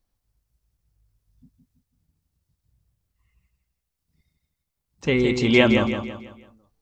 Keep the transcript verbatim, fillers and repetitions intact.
Sí, chileando.